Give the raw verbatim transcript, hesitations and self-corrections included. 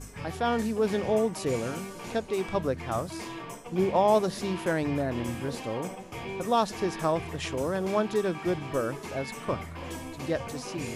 I found he was an old sailor, kept a public house, knew all the seafaring men in Bristol, had lost his health ashore and wanted a good berth as cook to get to sea.